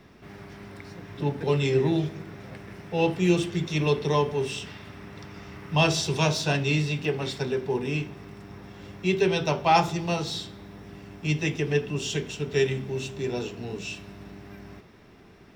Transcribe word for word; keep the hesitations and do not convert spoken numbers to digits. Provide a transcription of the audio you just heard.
του πονηρού, ο οποίος ποικιλοτρόπος μας βασανίζει και μας ταλαιπωρεί, είτε με τα πάθη μας, είτε και με τους εξωτερικούς πειρασμούς.